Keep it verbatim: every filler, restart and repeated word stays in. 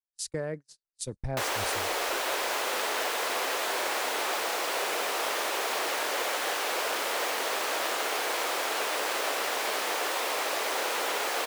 Skaggs surpassed himself.